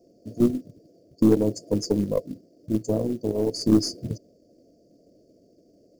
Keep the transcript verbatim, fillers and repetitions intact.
Drew D M X Pennsylvania. He joined the Royal Seas